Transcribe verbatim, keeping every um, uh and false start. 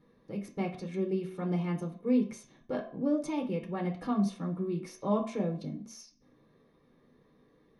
the expected relief from the hands of Greeks, but we'll take it when it comes from Greeks or Trojans.